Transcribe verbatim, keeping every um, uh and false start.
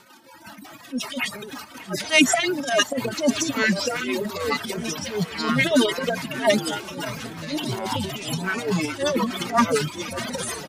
对三个这个政策啊，我们用的这个平台，因为我们这个平台，因为我们